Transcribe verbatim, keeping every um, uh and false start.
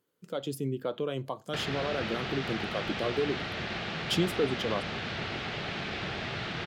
că acest indicator a impactat și valoarea grantului pentru capital de lucru. cincisprezece la sută